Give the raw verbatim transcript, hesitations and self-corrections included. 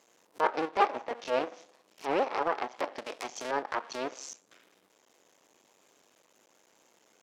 Now, if that is the case, can we ever expect to be excellent artists?